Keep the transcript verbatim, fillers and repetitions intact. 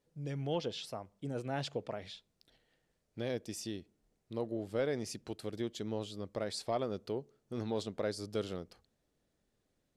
не можеш сам и не знаеш какво правиш. Не, ти си много уверен и си потвърдил, че можеш да направиш свалянето, но не можеш да направиш задържането.